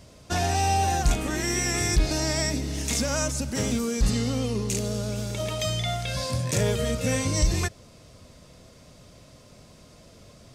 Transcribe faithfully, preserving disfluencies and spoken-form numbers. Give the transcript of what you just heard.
Everything just to be with you. Everything.